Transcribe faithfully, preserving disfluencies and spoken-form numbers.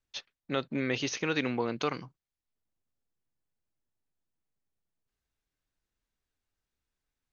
No, me dijiste que no tiene un buen entorno.